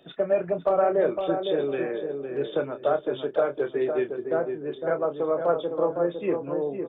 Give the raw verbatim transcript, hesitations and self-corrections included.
Știți că merg în paralel și cele de sănătate și carte de identitate, deci treaba se va face progresiv, nu